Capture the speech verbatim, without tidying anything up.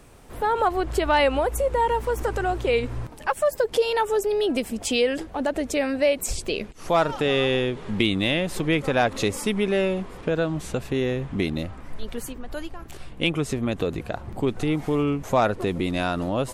Am avut ceva emoții, dar a fost totul ok. A fost ok, n-a fost nimic dificil. Odată ce înveți, știi. Foarte bine, subiectele accesibile, sperăm să fie bine. Inclusiv metodica? Inclusiv metodica. Cu timpul foarte bine anul ăsta.